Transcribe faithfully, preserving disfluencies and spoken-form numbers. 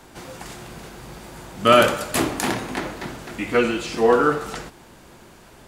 But because it's shorter,